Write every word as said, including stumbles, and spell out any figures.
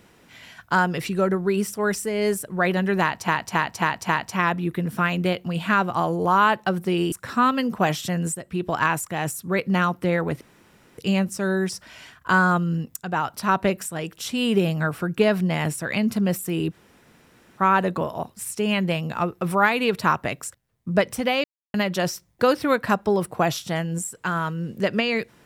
Um, if you go to resources, right under that tat, tat, tat, tat tab, you can find it. We have a lot of the common questions that people ask us written out there with answers um, about topics like cheating or forgiveness or intimacy, prodigal, standing, a, a variety of topics. But today, I'm going to just go through a couple of questions um, that may